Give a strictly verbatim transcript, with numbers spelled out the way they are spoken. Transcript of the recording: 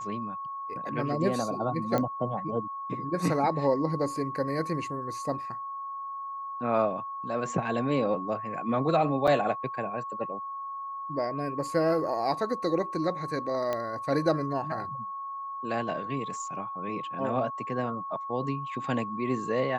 عظيمة. ما اللعبة انا دي أنا نفسي بلعبها من نفسي وأنا في تانية إعدادي. نفسي العبها والله، بس امكانياتي مش مش سامحه. اه لا بس عالمية والله، موجودة على الموبايل على فكرة لو عايز تجربها. بأمان، بس اعتقد تجربه اللعب هتبقى فريده من نوعها لا يعني. لا لا غير الصراحة، غير أنا اه. وقت كده ببقى فاضي، شوف أنا كبير إزاي